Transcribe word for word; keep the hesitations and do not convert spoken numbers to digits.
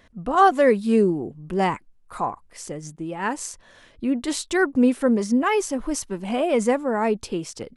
"Bother you, Black Cock," says the ass. "You disturbed me from as nice a wisp of hay as ever I tasted.